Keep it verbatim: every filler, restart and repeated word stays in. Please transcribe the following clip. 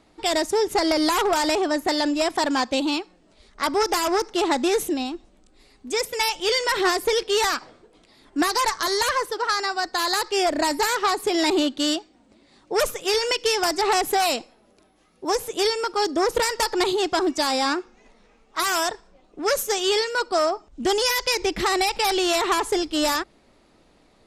के रसूल सल्लल्लाहु अलैहि वसल्लम ये फरमाते हैं, अबू दाऊद की हदीस में, जिसने इल्म हासिल किया मगर अल्लाह सुब्हानहू व तआला की रजा हासिल नहीं की, उस इल्म की वजह से उस इल्म को दूसरों तक नहीं पहुंचाया और उस इल्म को दुनिया के दिखाने के लिए हासिल किया,